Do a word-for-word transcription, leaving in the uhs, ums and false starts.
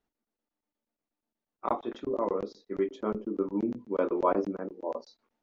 After two hours he returned to the room where the wise man was.